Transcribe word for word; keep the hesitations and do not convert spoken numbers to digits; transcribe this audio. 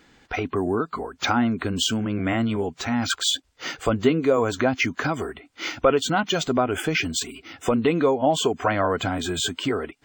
paperwork or time-consuming manual tasks, Fundingo has got you covered. But it's not just about efficiency. Fundingo also prioritizes security.